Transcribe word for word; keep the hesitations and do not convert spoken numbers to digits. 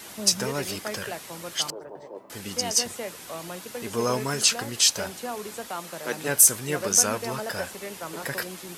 читала Виктор, что победить. И была у мальчика мечта подняться в небо за облака, как